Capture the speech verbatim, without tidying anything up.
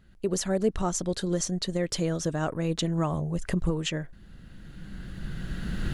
It was hardly possible to listen to their tales of outrage and wrong with composure.